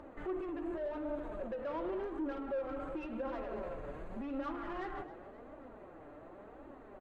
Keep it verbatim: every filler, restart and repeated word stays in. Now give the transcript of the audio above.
putting the phone, the Domino's number on speed dial. We now have